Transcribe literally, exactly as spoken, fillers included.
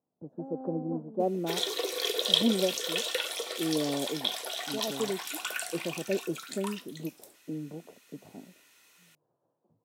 Parce que cette comédie musicale m'a bouleversée. Et, euh, et voilà. Donc, euh, et ça s'appelle A Strange Loop, une boucle étrange.